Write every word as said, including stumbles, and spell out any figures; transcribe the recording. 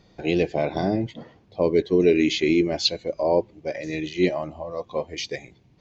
تغییر فرهنگ تا به طور ریشه‌ای مصرف آب و انرژی آنها را کاهش دهیم.